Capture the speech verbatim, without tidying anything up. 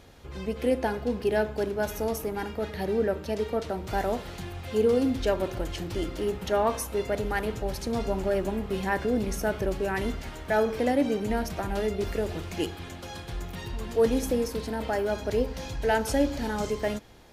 विक्रेतांकु गिरफ करने सह सेमानकठारु लक्षाधिक टंकार हेरोइन जबत करछन्ती। ए ड्रग्स बेपारी माने पश्चिम बंग एवं बिहार निशा द्रव्य आनी राउरकेला विभिन्न स्थान में विक्रय करते। पुलिस यह सूचना पाइबा परे प्लांटसाइड थाना अधिकारी